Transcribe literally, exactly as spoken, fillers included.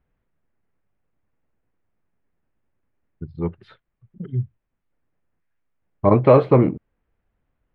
بالظبط. هو انت اصلا